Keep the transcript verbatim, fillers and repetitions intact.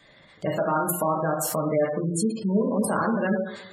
Der Verband fordert von der Politik nun unter anderem